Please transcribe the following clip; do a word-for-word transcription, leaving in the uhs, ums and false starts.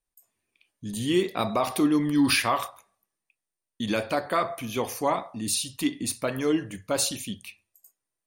Lié à Bartholomew Sharp, il attaqua plusieurs fois les cités espagnoles du Pacifique.